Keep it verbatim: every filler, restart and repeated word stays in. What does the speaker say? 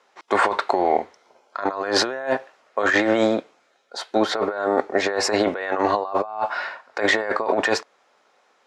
tu fotku analyzuje, oživí způsobem, že se hýbe jenom hlava, takže jako účast